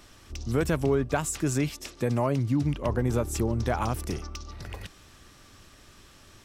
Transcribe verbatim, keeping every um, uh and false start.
wird er wohl das Gesicht der neuen Jugendorganisation der AfD.